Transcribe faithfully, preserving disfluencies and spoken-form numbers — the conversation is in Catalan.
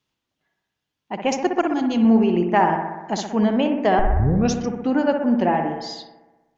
Aquesta permanent mobilitat es fonamenta en una estructura de contraris.